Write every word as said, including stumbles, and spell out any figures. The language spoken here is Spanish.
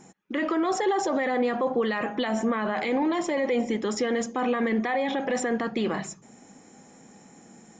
Reconoce la soberanía popular plasmada en una serie de instituciones parlamentarias representativas.